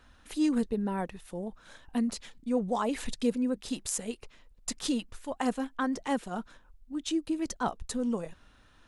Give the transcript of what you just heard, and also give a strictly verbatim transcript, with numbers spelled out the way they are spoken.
You had been married before, and your wife had given you a keepsake to keep for ever and ever. Would you give it up to a lawyer?